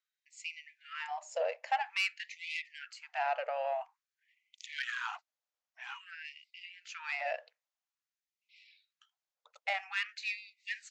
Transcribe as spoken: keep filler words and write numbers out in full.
seen in a while, so it kind of made the drive not too bad at all. Yeah. Yeah. I enjoy it. And when do you, when's